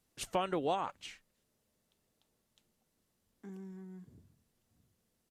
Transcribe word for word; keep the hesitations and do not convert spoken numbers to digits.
It's fun to watch. Mm.